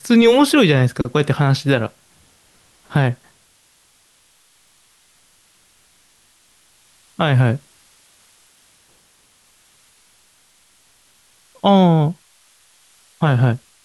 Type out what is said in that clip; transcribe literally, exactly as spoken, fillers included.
普通に面白いじゃないですか、こうやって話してたら。はい。はいはい。ああ、はいはい。